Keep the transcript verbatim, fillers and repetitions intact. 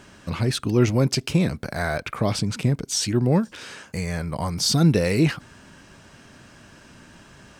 And high schoolers went to camp at Crossings Camp at Cedarmore. And on Sunday,